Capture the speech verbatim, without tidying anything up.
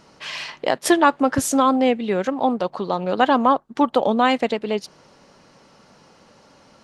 Ya tırnak makasını anlayabiliyorum. Onu da kullanmıyorlar ama burada onay verebileceğim